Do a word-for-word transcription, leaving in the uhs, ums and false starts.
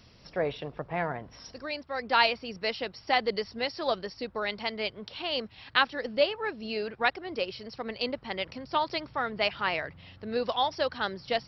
for parents. The Greensburg Diocese bishop said the dismissal of the superintendent came after they reviewed recommendations from an independent consulting firm they hired. The move also comes just